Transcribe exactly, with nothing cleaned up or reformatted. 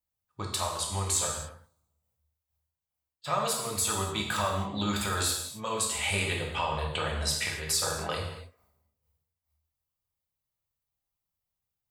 with Thomas Müntzer. Thomas Müntzer would become Luther's most hated opponent during this period, certainly.